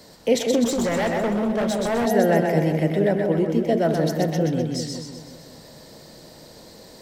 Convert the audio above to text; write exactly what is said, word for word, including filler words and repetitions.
És considerat com un dels pares de la caricatura política dels Estats Units.